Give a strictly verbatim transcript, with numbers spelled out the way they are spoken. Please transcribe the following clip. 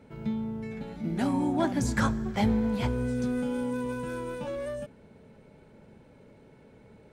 No one has caught them yet.